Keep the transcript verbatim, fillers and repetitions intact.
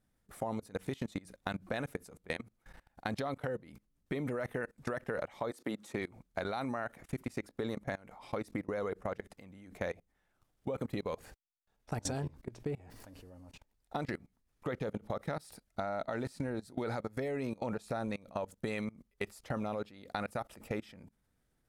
performance and efficiencies and benefits of B I M, and John Kirby, B I M Director, Director at High Speed two, a landmark fifty-six billion pound high-speed railway project in the U K. Welcome to you both. Thanks, Aaron. Good to be here. Thank you very much. Andrew, great to have you on the podcast. Uh, our listeners will have a varying understanding of B I M, its terminology and its application.